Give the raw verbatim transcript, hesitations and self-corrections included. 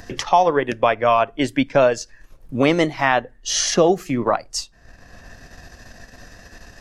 tolerated by God is because women had so few rights.